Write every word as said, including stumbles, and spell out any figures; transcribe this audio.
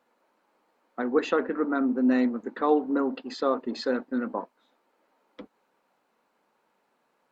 I wish I could remember the name of the cold milky sake served in a box.